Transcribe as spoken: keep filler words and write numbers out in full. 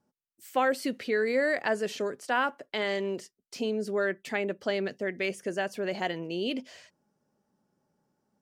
far superior as a shortstop, and teams were trying to play him at third base because that's where they had a need.